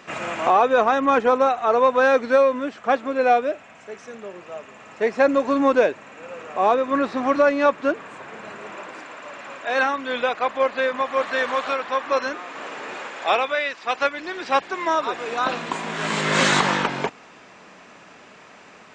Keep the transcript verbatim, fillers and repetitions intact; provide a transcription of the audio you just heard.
Abi hay maşallah, araba bayağı güzel olmuş. Kaç model abi? seksen dokuz abi. seksen dokuz model. Evet abi. Abi bunu sıfırdan yaptın. Elhamdülillah kaportayı, maportayı, motoru topladın. Arabayı satabildin mi? Sattın mı abi? Abi yarın